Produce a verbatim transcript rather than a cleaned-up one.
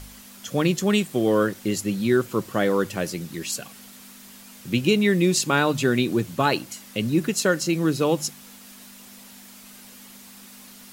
twenty twenty-four is the year for prioritizing yourself. Begin your new smile journey with Byte, and you could start seeing results